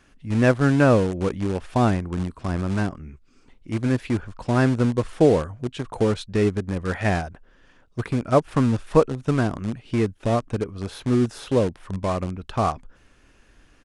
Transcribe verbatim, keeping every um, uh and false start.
You never know what you will find when you climb a mountain, even if you have climbed them before, which of course David never had. Looking up from the foot of the mountain, he had thought that it was a smooth slope from bottom to top.